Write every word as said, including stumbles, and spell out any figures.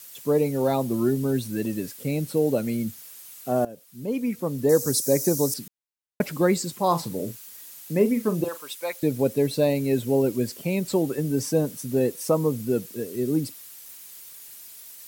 spreading around the rumors that it is canceled. I mean, uh, maybe from their perspective, let's as much grace as possible. Maybe from their perspective, what they're saying is, well, it was canceled in the sense that some of the, at least